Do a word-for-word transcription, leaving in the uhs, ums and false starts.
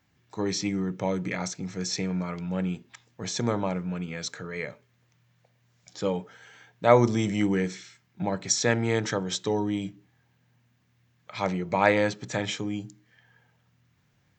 Corey Seager would probably be asking for the same amount of money or similar amount of money as Correa. So that would leave you with Marcus Semien, Trevor Story, Javier Baez potentially.